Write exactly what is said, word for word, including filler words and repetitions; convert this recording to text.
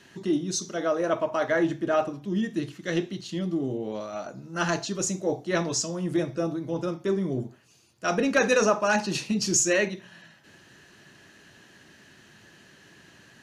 O que é isso pra galera papagaio de pirata do Twitter, que fica repetindo a narrativa sem qualquer noção, inventando, encontrando pelo em ovo. Tá, brincadeiras à parte, a gente segue.